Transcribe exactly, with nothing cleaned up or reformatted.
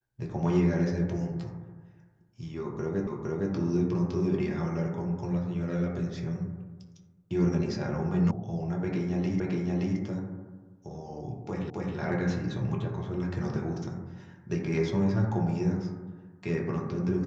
de cómo llegar a ese punto. Y yo creo que, yo creo que tú de pronto deberías hablar con, con la señora de la pensión y organizar un menú o una pequeña, li- pequeña lista, o pues, pues larga si son muchas cosas las que no te gustan, de qué son esas comidas que de pronto entre